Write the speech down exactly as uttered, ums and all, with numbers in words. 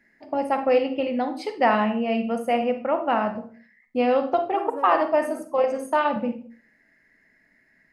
É conversar com ele que ele não te dá, e aí você é reprovado. E aí eu tô preocupada com essas Exato. coisas, sabe?